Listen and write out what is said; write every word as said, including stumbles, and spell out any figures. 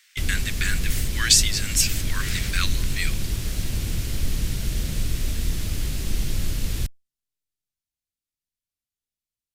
and the band The Four Seasons formed in Belleville.